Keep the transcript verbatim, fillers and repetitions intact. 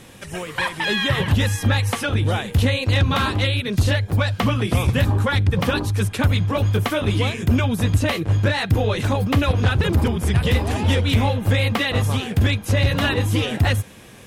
Boy, baby. Hey, yo, get smacked silly. Right. Kane M I A and check wet willies. Uh. That cracked the Dutch cause Curry broke the Philly. What? Nose at ten, bad boy. Oh no, not them dudes again. Yeah, we hold vendettas. Yeah. Big ten letters. Yeah. S